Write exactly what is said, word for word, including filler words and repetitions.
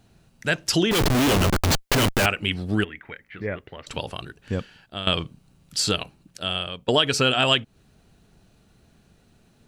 that Toledo Toledo number jumped out at me really quick, just yep. the plus twelve hundred. Yep. Uh, so, uh, but like I said, I like